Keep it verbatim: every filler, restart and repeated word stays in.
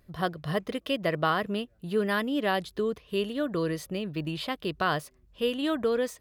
भगभद्र के दरबार में यूनानी राजदूत हेलियोडोरस ने विदिशा के पास हेलियोडोरस